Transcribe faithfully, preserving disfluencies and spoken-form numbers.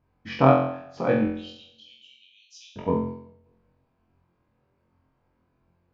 Die Stadt ist ein wichtiges Kulturzentrum.